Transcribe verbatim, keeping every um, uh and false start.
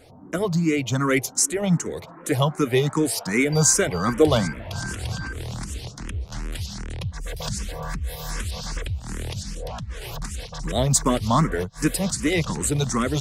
L D A generates steering torque to help the vehicle stay in the center of the lane. Blind Spot Monitor detects vehicles in the driver's